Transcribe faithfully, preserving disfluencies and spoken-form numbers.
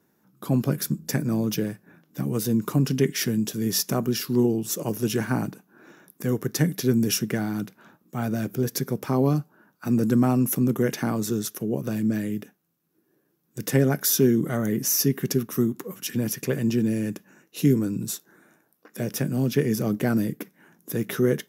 complex technology that was in contradiction to the established rules of the jihad. They were protected in this regard by their political power and the demand from the great houses for what they made. The Tleilaxu are a secretive group of genetically engineered humans. Their technology is organic. They create